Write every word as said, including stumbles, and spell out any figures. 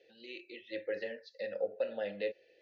It represents an open-minded